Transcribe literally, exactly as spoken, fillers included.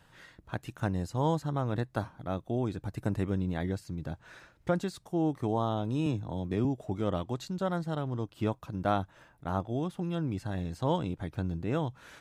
바티칸에서 사망을 했다라고 이제 바티칸 대변인이 알렸습니다. 프란치스코 교황이 어, 매우 고결하고 친절한 사람으로 기억한다라고 송년 미사에서 이, 밝혔는데요.